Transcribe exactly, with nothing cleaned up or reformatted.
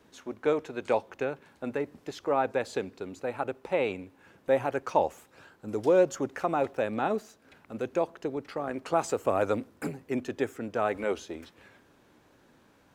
would go to the doctor and they'd describe their symptoms. They had a pain, they had a cough, and the words would come out their mouth and the doctor would try and classify them into different diagnoses.